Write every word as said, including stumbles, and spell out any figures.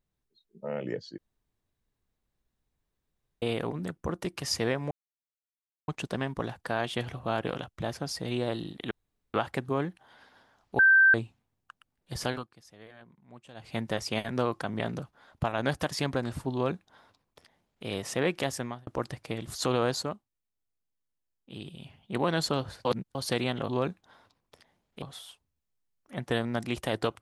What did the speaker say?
personal y así. Eh, un deporte que se ve mu- mucho también por las calles, los barrios, las plazas sería el, el básquetbol. Uy, es algo que se ve mucho la gente haciendo, cambiando. Para no estar siempre en el fútbol, eh, se ve que hacen más deportes que el- solo eso. Y, y bueno, esos dos serían los gol. Los- entre una lista de top